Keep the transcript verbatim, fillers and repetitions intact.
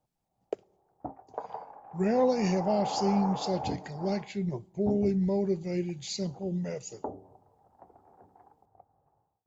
Rarely have I seen such a collection of poorly motivated simple method.